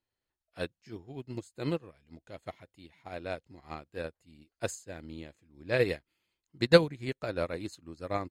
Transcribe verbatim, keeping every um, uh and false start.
الجهود مستمرة لمكافحة حالات معاداة السامية في الولاية. بدوره قال رئيس الوزراء